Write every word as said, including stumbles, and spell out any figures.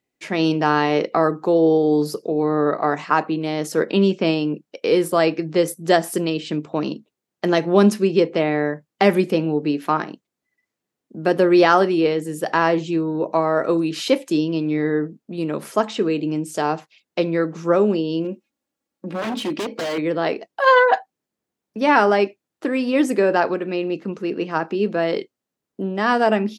trained that our goals or our happiness or anything is like this destination point. And like once we get there, everything will be fine. But the reality is, is as you are always shifting and you're, you know, fluctuating and stuff and you're growing, once you get there, you're like, ah, yeah, like three years ago, that would have made me completely happy. But now that I'm